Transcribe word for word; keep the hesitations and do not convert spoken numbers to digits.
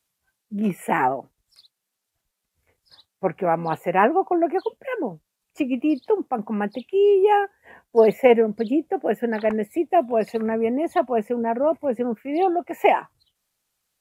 guisado. Porque vamos a hacer algo con lo que compramos. Chiquitito, un pan con mantequilla, puede ser un pollito, puede ser una carnecita, puede ser una vienesa, puede ser un arroz, puede ser un fideo, lo que sea.